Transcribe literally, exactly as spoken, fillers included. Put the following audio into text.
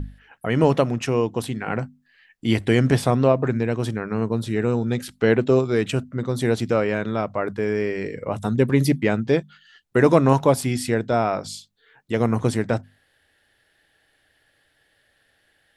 A mí me gusta mucho cocinar y estoy empezando a aprender a cocinar. No me considero un experto, de hecho me considero así todavía en la parte de bastante principiante, pero conozco así ciertas, ya conozco ciertas